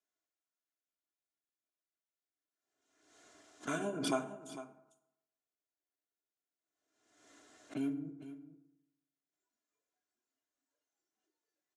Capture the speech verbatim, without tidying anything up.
อาครับครับอืม